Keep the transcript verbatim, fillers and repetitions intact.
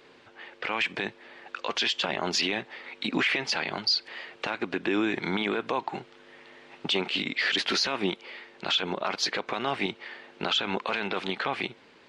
prośby, oczyszczając je i uświęcając, tak by były miłe Bogu. Dzięki Chrystusowi, naszemu arcykapłanowi, naszemu orędownikowi,